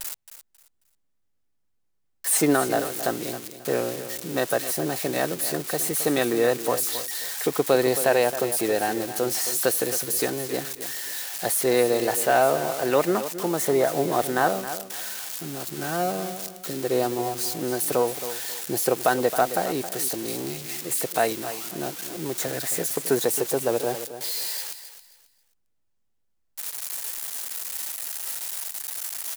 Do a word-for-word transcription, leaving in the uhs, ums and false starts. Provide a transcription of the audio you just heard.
Sí, no, la también, pero me parece una genial opción, casi se me olvidó del postre. Creo que podría estar ya considerando entonces estas tres opciones ya. Hacer el asado al horno, ¿cómo sería? Un hornado. Un hornado, tendríamos nuestro, nuestro pan de papa y pues también este pay, ¿no? No, muchas gracias por tus recetas, la verdad.